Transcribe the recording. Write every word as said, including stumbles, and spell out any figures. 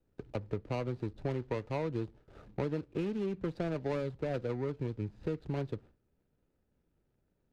of the province's twenty-four colleges, more than eighty-eight percent of oil grads are working within six months of